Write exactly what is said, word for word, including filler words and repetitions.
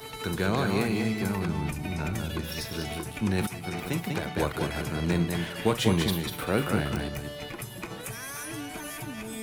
them go, oh yeah, yeah, go, and you know, you sort of never think about what could happen, and then, then watching this program.